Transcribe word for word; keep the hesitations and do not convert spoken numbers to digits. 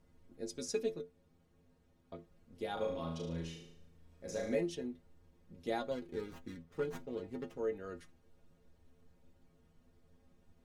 and specifically GABA modulation. As I mentioned, GABA is the principal inhibitory neurotransmitter